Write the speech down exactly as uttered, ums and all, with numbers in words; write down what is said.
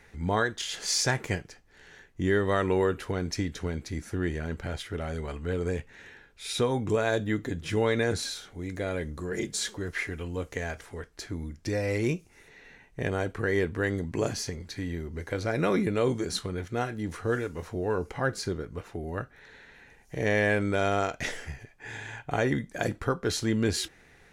March second, year of our Lord twenty twenty-three. I'm Pastor Eladio Valverde. So glad you could join us. We got a great scripture to look at for today, and I pray it bring a blessing to you, because I know you know this one. If not, you've heard it before or parts of it before. And uh, I I purposely miss